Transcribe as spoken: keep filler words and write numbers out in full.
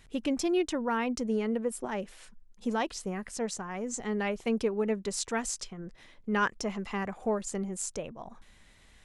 He continued to ride to the end of his life. He liked the exercise, and I think it would have distressed him not to have had a horse in his stable.